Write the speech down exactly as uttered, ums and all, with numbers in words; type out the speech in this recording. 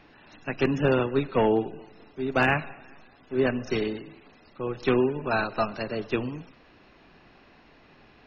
À, kính thưa quý cụ, quý bác, quý anh chị, cô chú và toàn thể đại chúng.